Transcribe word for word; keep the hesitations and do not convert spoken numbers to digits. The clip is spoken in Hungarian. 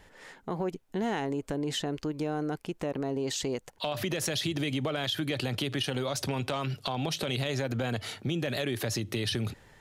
ahogy leállítani sem tudja annak kitermelését. A fideszes Hídvégi Balázs független képviselő azt mondta, a mostani helyzetben minden erőfeszítésünk